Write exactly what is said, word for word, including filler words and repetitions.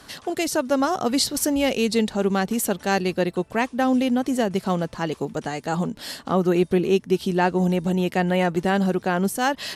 उनकै शब्दमा अविश्वसनीय एजेन्टहरूमाथि सरकारले गरेको क्र्याकडाउनले नतिजा देखाउन थालेको बताएका हुन्। आउँदो अप्रिल एकदेखि लागू हुने भनिएका नयाँ विधानहरूका अनुसार